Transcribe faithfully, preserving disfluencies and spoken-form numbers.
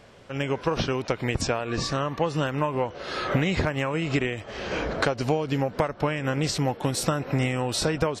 nego prošle utakmice, ali se nam poznaje mnogo nihanja u igri. Kad vodimo par poena, nismo konstantni u side-out